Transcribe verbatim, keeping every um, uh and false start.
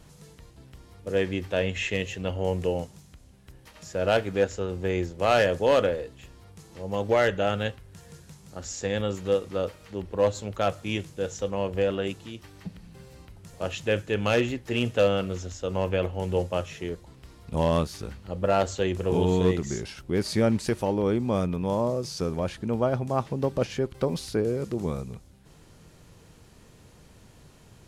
para evitar enchente na Rondon. Será que dessa vez vai agora, Ed? Vamos aguardar, né? As cenas da, da, do próximo capítulo dessa novela aí, que acho que deve ter mais de trinta anos essa novela Rondon Pacheco. Nossa. Abraço aí pra vocês. Outro bicho. Com esse ano que você falou aí, mano, nossa, eu acho que não vai arrumar Rondon Pacheco tão cedo, mano.